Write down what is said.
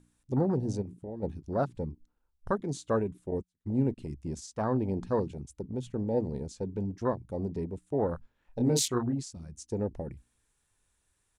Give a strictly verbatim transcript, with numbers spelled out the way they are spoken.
The moment his informant had left him, Perkins started forth to communicate the astounding intelligence that Mister Manlius had been drunk on the day before at Mister Reeside's dinner party.